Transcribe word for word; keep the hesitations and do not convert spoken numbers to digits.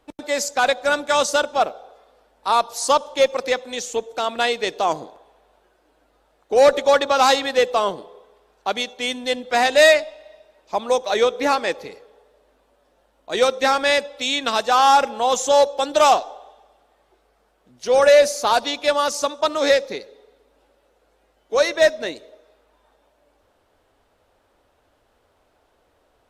के इस कार्यक्रम के अवसर पर आप सबके प्रति अपनी शुभकामनाएं देता हूं, कोटि कोटि बधाई भी देता हूं। अभी तीन दिन पहले हम लोग अयोध्या में थे। अयोध्या में तीन हजार नौ सौ पंद्रह जोड़े शादी के वहां संपन्न हुए थे, कोई भेद नहीं।